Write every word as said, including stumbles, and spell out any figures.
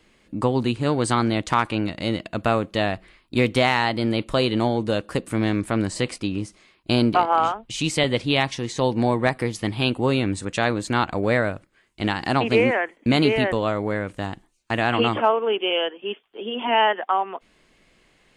Goldie Hill was on there talking in, about uh, your dad, and they played an old uh, clip from him from the sixties, and uh-huh. she said that he actually sold more records than Hank Williams, which I was not aware of, and I, I don't he think did. many he people did. are aware of that. I, I don't he know. He totally did. He he had um